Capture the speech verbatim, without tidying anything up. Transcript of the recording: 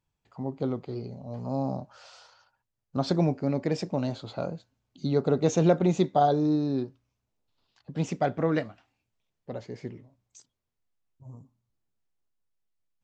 Es como que lo que uno, no sé, como que uno crece con eso, ¿sabes? Y yo creo que ese es la principal, el principal problema, por así decirlo. Ujú.